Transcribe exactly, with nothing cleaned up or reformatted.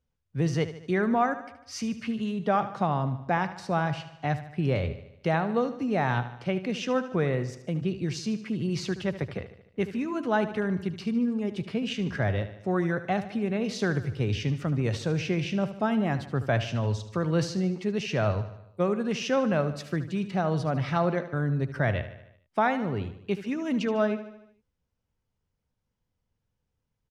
Visit earmarkcpe.com backslash FPA. Download the app, take a short quiz, and get your C P E certificate. If you would like to earn continuing education credit for your F P and A certification from the Association of Finance Professionals for listening to the show, go to the show notes for details on how to earn the credit. Finally, if you enjoy